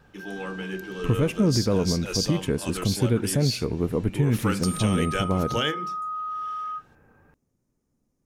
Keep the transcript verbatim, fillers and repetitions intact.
Professional development for teachers is considered essential, with opportunities and funding provided.